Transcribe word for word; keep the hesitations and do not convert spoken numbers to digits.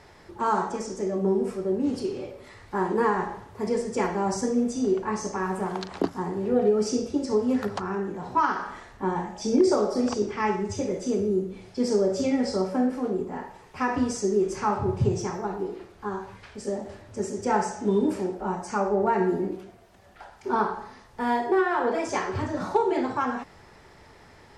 啊，就是这个蒙福的秘诀啊。那他就是讲到《申命记》二十八章啊，你若留心听从耶和华你的话啊，谨守遵行他一切的诫命，就是我今日所吩咐你的，他必使你超乎天下万民啊，就是这是叫蒙福啊，超过万民啊。呃，那我在想，他这个后面的话呢，